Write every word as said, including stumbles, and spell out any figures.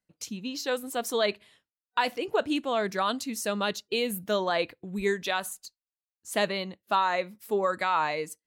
T V shows and stuff. So like, I think what people are drawn to so much is the like, we're just seven, five, four guys